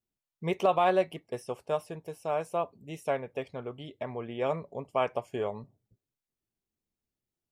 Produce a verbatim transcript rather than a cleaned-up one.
Mittlerweile gibt es Software-Synthesizer, die seine Technologie emulieren und weiterführen.